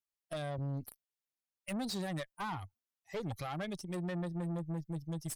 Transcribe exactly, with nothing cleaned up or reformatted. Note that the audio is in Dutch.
Um, en mensen zijn er A, helemaal klaar mee met die, met, met, met, met, met, met, met die